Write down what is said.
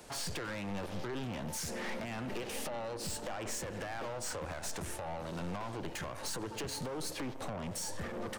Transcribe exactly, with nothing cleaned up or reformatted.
clustering of brilliance, and it falls, I said that also has to fall in a novelty trough. So with just those three points,